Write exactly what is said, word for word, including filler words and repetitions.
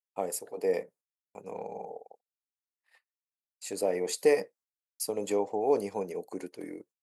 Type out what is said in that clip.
はい、そこで、あの、取材をして、その情報を日本に送るという。